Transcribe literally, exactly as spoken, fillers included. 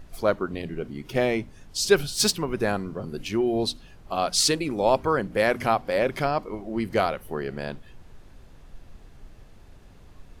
Flappard and Andrew W K, System of a Down and Run the Jewels, uh, Cyndi Lauper and Bad Cop, Bad Cop. We've got it for you, man.